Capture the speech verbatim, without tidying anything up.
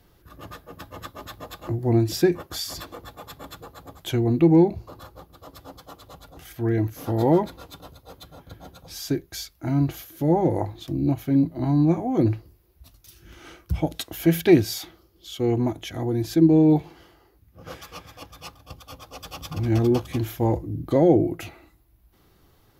one and six, two on double, three and four, six and four. So nothing on that one. Hot fifties. So match our winning symbol. We are looking for gold.